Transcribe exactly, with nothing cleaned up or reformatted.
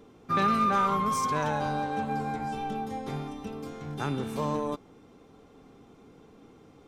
Been down the stairs and before